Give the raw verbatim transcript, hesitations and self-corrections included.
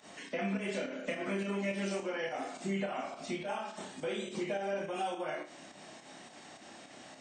temperature, temperature को कैसे show करेगा, थीटा, थीटा भाई थीटा अगर बना हुआ है